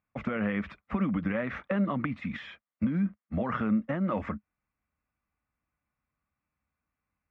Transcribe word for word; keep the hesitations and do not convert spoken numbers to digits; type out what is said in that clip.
software heeft voor uw bedrijf en ambities. Nu, morgen en over